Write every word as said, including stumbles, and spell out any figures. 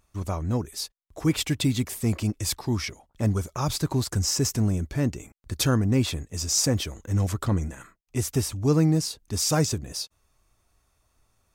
without notice. Quick strategic thinking is crucial, and with obstacles consistently impending, determination is essential in overcoming them. It's this willingness, decisiveness,